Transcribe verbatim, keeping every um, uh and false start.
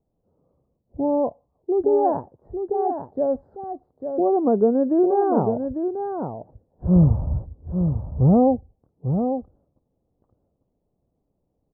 Well, look at that. Look at that. Just, that's just, what am I going to do now? What am I going to do now? Well, well,